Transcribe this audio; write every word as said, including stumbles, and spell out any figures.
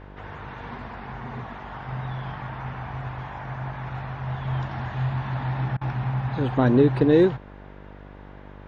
This is my NuCanoe.